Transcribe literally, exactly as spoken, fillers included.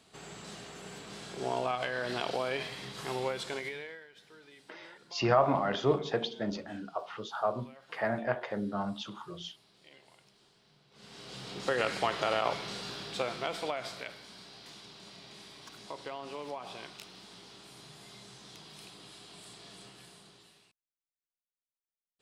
Sie haben also, selbst wenn Sie einen Abfluss haben, keinen erkennbaren Zufluss. I figured I'd point that out. So that's the last step. Hope y'all enjoyed watching it.